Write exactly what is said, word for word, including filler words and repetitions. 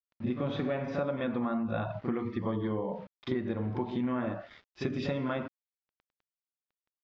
Di conseguenza la mia domanda, quello che ti voglio chiedere un pochino è se ti sei mai